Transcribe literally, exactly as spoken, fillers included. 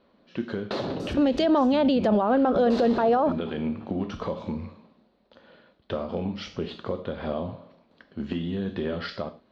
Stücke. ทำไมเจ๊มองแง่ดีจังวะมันบังเอิญเกินไปอ๋อ Anderen gut kochen. Darum spricht Gott der Herr, wehe der Stadt